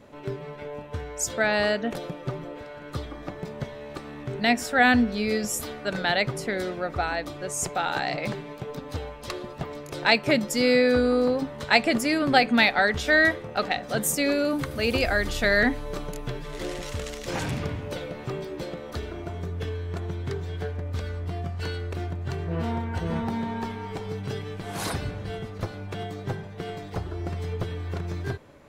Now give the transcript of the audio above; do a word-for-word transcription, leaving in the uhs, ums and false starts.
Spread. Next round, use the medic to revive the spy. I could do... I could do, like, my archer. Okay, let's do Lady Archer.